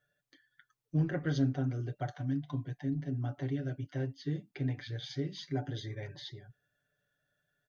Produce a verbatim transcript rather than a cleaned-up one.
Un representant del departament competent en matèria d'habitatge que n'exerceix la presidència.